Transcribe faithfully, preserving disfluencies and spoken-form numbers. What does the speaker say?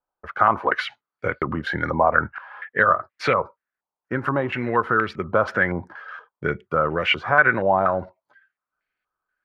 of conflicts that, that we've seen in the modern era. So information warfare is the best thing that uh, Russia's had in a while.